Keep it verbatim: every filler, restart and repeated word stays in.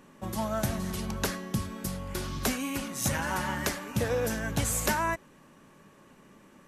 One desire.